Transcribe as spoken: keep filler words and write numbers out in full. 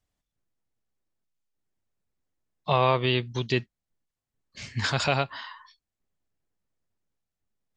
Abi bu de...